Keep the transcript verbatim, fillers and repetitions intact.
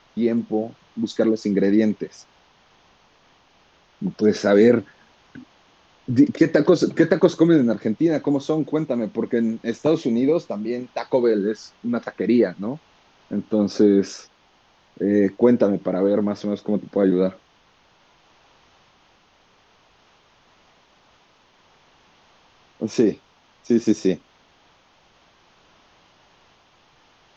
tiempo, buscar los ingredientes. Pues a ver, ¿qué tacos, qué tacos comen en Argentina? ¿Cómo son? Cuéntame, porque en Estados Unidos también Taco Bell es una taquería, ¿no? Entonces, eh, cuéntame para ver más o menos cómo te puedo ayudar. Sí, sí, sí, sí.